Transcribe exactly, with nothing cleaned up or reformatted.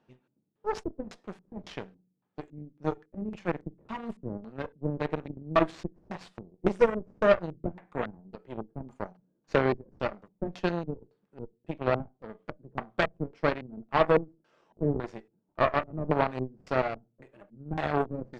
what's the best profession that, you, that any trader could come from and that when they're going to be most successful? Is there a certain background that people come from? So is it a certain profession that, that people are, are become better at trading than others? Or is it, uh, another one is uh, male versus